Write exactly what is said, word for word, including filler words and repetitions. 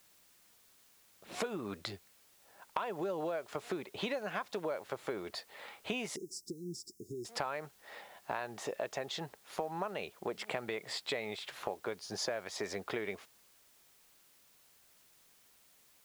Food. I will work for food. He doesn't have to work for food. He's exchanged his time and attention for money, which can be exchanged for goods and services, including